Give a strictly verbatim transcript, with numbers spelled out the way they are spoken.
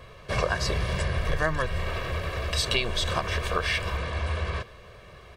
Classic. I remember this game was controversial.